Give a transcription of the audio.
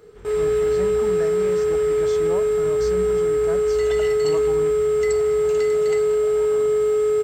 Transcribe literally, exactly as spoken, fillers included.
El present conveni és d'aplicació en els centres ubicats en la comunitat.